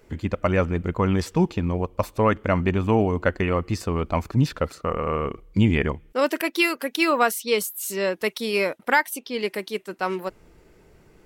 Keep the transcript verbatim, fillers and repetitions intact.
какие-то полезные, прикольные штуки, но вот построить прям бирюзовую, как ее описывают там в книжках, э, не верю. Ну вот а какие, какие у вас есть такие практики или какие-то там вот...